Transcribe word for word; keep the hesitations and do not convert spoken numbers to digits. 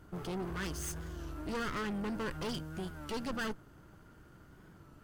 Gaming Mice. We are on number eight, the Gigabyte